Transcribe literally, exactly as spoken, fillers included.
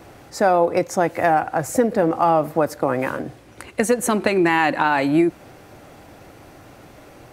So it's like a, a symptom of what's going on. Is it something that uh, you